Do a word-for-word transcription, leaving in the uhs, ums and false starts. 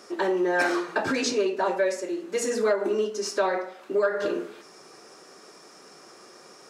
and um, appreciate diversity. This is where we need to start working.